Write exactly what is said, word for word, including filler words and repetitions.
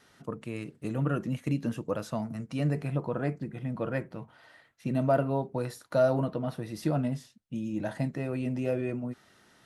porque el hombre lo tiene escrito en su corazón, entiende qué es lo correcto y qué es lo incorrecto. Sin embargo, pues cada uno toma sus decisiones y la gente hoy en día vive muy